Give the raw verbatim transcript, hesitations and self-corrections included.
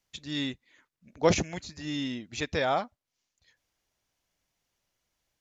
de, gosto muito de G T A.